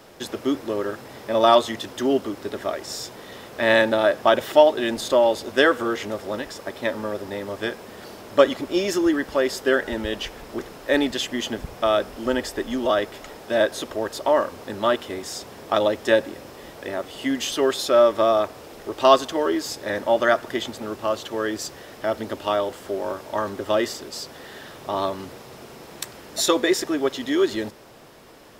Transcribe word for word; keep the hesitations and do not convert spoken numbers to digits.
is the bootloader and allows you to dual boot the device. And uh, by default it installs their version of Linux. I can't remember the name of it. But you can easily replace their image with any distribution of uh, Linux that you like that supports ARM. In my case, I like Debian. They have a huge source of uh, repositories, and all their applications in the repositories have been compiled for ARM devices. Um, so basically what you do is you